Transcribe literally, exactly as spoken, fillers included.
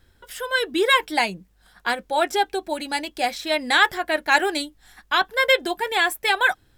সবসময় বিরাট লাইন আর পর্যাপ্ত পরিমাণে ক্যাশিয়ার না থাকার কারণেই আপনাদের দোকানে আসতে আমার